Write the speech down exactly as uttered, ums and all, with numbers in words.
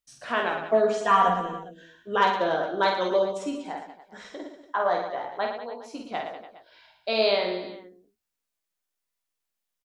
kinda burst out of me like a like a little tea kettle. I like that, like a little tea kettle, and